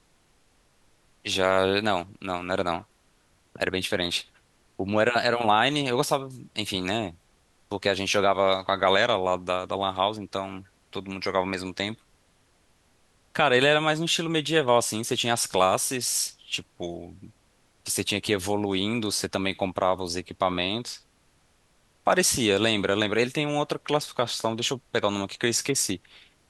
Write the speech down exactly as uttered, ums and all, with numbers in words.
Já, não, não, não era não. Era bem diferente. O Mu era, era online, eu gostava, enfim, né? Porque a gente jogava com a galera lá da, da Lan House, então todo mundo jogava ao mesmo tempo. Cara, ele era mais um estilo medieval, assim. Você tinha as classes, tipo, que você tinha que ir evoluindo, você também comprava os equipamentos. Parecia, lembra, lembra. Ele tem uma outra classificação, deixa eu pegar o nome aqui que eu esqueci.